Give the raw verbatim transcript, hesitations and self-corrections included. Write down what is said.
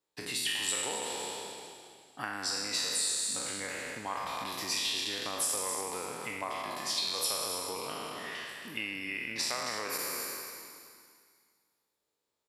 статистику за год, а за месяц, например, март две тысячи девятнадцатого года и март две тысячи двадцатого года, и не сравнивать